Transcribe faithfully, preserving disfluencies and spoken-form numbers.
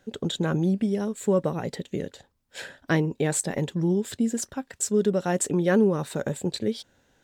und Namibia vorbereitet wird. Ein erster Entwurf dieses Pakts wurde bereits im Januar veröffentlicht